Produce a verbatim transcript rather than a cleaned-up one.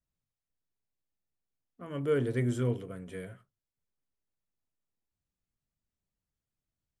Ama böyle de güzel oldu bence ya.